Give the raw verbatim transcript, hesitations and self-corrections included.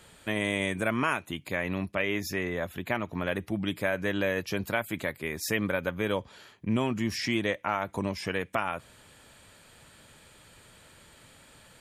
drammatica in un paese africano come la Repubblica del Centrafrica, che sembra davvero non riuscire a conoscere pace.